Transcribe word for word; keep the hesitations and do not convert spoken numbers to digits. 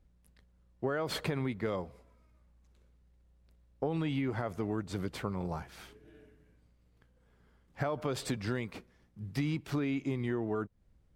Where else can we go? Only you have the words of eternal life. Help us to drink deeply in your word.